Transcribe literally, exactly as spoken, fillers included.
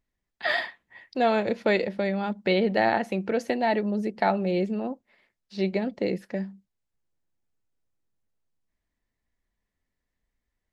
Não, foi, foi uma perda, assim, pro cenário musical mesmo, gigantesca.